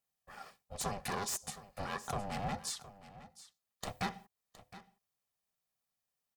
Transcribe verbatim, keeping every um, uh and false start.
Unser Gast Marco Nimitz.